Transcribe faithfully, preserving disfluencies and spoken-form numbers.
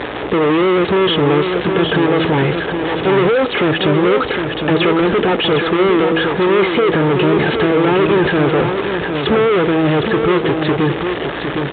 The realization was the pain of life. And the real truth to look as romantic objects will look when we see them again after a light interval, smaller than we had supposed it to be.